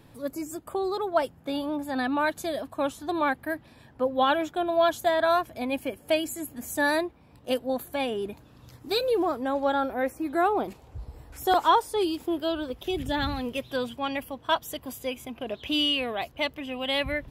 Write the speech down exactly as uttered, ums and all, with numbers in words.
with these cool little white things, and I marked it, of course, with a marker, but water's going to wash that off, and if it faces the sun, it will fade. Then you won't know what on earth you're growing. So also you can go to the kids aisle and get those wonderful popsicle sticks and put a pea or ripe peppers or whatever.